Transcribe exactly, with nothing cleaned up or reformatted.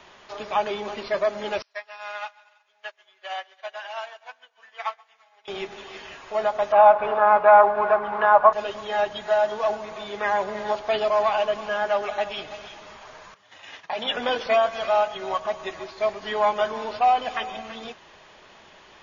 اسقط عليهم كسفا من السماء إن في ذلك لآية لكل عبد منيب ولقد آتينا داود منا فضلا يا جبال أوبي معه والطير وألنا له الحديد أن اعمل سابغات وقدر في السرد وعملوا صالحا إني